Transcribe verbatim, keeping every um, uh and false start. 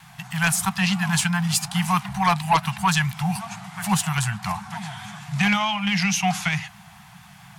Et la stratégie des nationalistes qui votent pour la droite au troisième tour fausse le résultat. Dès lors, les jeux sont faits.